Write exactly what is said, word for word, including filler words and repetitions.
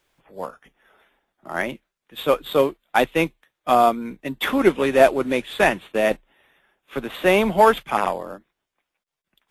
work. All right. So, so I think um, intuitively that would make sense that for the same horsepower,